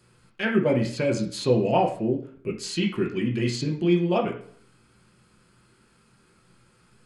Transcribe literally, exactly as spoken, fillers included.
Everybody says it's so awful, but secretly they simply love it.